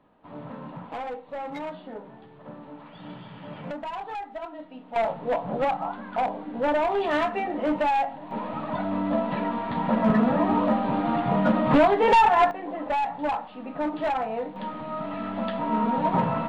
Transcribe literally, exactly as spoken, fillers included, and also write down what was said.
Alright, so mushroom. The Bowser has done this before. What, what, oh, what only happens is that... The only thing that happens is that, watch, you become giant.